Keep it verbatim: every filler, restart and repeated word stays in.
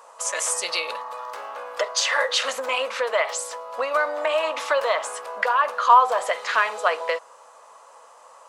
to do. The church was made for this. We were made for this. God calls us at times like this